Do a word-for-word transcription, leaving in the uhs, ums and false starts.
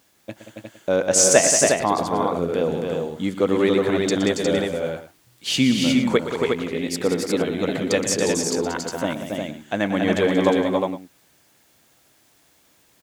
a, a set, set part of a bill, you've got to really kind of deliver human quickly, and it's got to, you know, you've got to condense it into that thing. And then when you're doing a long, long